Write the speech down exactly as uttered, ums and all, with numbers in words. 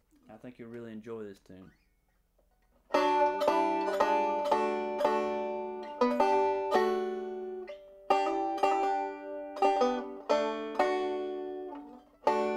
I think you'll really enjoy this tune.